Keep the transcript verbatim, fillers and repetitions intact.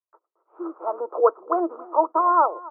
He's heading towards Wendy's hotel.